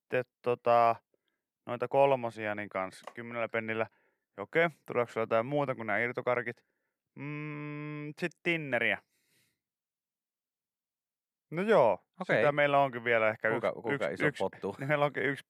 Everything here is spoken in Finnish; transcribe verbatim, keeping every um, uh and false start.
sitten tota, noita kolmosia niin kans kymmenellä pennillä. Okei, tuleeko sulla jotain muuta kuin nämä irtokarkit? Mm, sitten tinneriä. No joo, okay. Sitä meillä onkin vielä ehkä kuka, yksi, kuka yksi, iso yksi, pottu? Niin meillä onkin yksi